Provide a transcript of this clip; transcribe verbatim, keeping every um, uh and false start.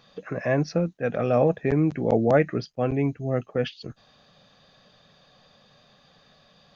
an answer that allowed him to avoid responding to her question.